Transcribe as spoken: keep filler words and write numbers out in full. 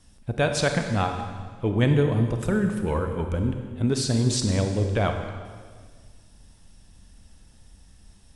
At that second knock, a window on the third floor opened, and the same snail looked out.